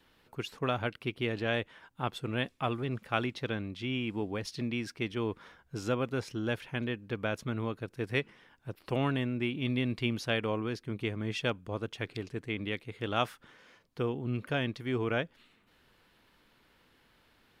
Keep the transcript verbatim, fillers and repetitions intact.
कुछ थोड़ा हट के किया जाए। आप सुन रहे हैं अल्विन कालीचरण जी, वो वेस्ट इंडीज़ के जो ज़बरदस्त लेफ़्ट हैंडेड बैट्समैन हुआ करते थे, thorn in the Indian team side always, क्योंकि हमेशा बहुत अच्छा खेलते थे इंडिया के ख़िलाफ़। तो उनका इंटरव्यू हो रहा है।